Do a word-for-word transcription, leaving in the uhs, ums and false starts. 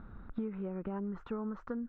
You here again, Mister Ormiston?